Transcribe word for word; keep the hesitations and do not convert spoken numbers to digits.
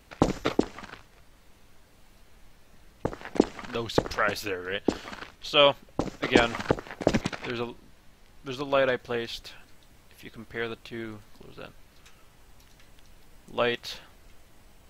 No surprise there, right? So, again, there's a there's a light I placed. If you compare the two, what was that? Light,